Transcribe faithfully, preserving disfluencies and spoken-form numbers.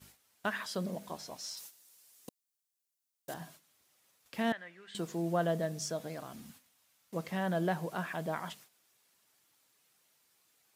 أحسن القصص. كان يوسف ولدا صغيرا وكان له أحد عشر